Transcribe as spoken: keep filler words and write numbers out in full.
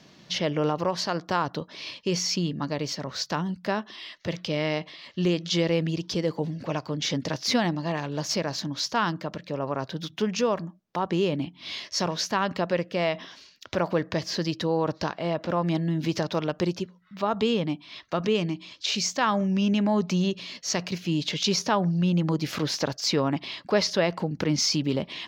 cancello, l'avrò saltato e sì, magari sarò stanca perché leggere mi richiede comunque la concentrazione, magari alla sera sono stanca perché ho lavorato tutto il giorno, va bene, sarò stanca perché però quel pezzo di torta, eh, però mi hanno invitato all'aperitivo, va bene, va bene, ci sta un minimo di sacrificio, ci sta un minimo di frustrazione, questo è comprensibile,